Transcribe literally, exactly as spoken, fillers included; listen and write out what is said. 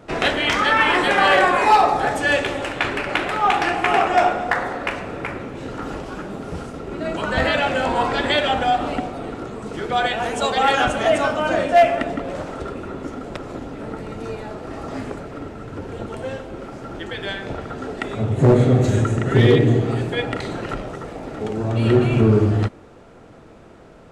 Heavy, heavy, heavy. That's it. Walk that head under, walk that head under. You got it. Hands off, hands off, hands off the face. Keep it there. Breathe. Keep it.